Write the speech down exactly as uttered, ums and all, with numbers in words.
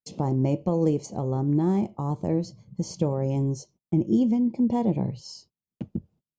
by Maple Leafs alumni, authors, historians, and even competitors.